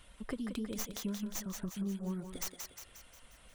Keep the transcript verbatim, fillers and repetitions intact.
What could he do to secure himself from any more of this?